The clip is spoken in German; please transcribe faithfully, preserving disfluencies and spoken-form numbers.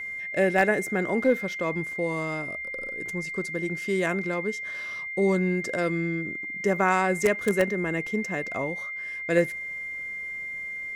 Äh, leider ist mein Onkel verstorben vor, jetzt muss ich kurz überlegen, vier Jahren, glaube ich. Und ähm, der war sehr präsent in meiner Kindheit auch, weil er